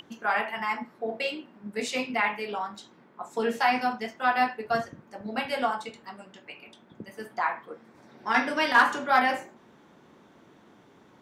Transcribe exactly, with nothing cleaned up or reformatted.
product, and I'm hoping, wishing that they launch a full size of this product, because the moment they launch it, I'm going to pick it. This is that good. On to my last two products.